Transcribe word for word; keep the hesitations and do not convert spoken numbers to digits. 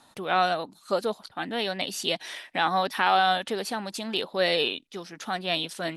主要合作团队有哪些，然后他这个项目经理会就是创建一份